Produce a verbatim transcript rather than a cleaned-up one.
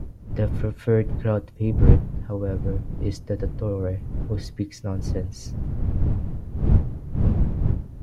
The preferred crowd favorite, however, is the dottore, who speaks nonsense.